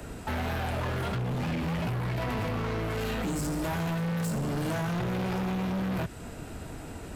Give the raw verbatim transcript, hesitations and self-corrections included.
Is not too loud.